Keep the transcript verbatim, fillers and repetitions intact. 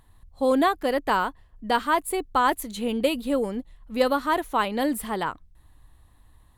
होना करता दहाचे पाच झेंडे घेऊन व्यवहार फायनल झाला.